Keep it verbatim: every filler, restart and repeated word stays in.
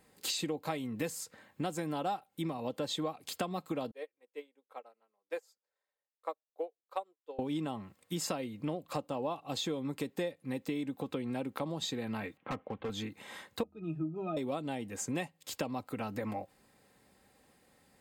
岸路会員です。なぜなら今私は北枕で寝ているからなのです。かっこ関東以南以西の方は足を向けて寝ていることになるかもしれない。かっこ閉じ。特に不具合はないですね。北枕でも。